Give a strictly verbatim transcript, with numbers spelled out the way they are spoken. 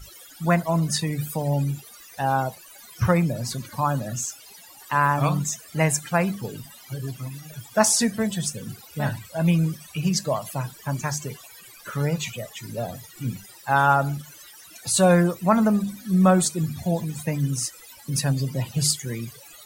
went on to form uh, Primus or Primus and oh. Les Claypool. That's super interesting. Yeah. yeah. I mean, he's got a fa- fantastic career trajectory there. Mm. Um, so one of the m- most important things in terms of the history